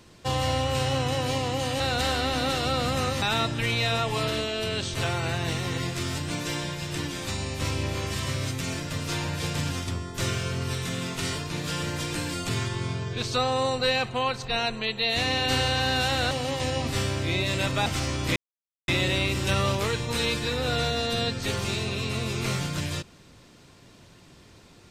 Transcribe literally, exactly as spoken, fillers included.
Three hours time. This old airport's got me down. In about it ain't no earthly good to me.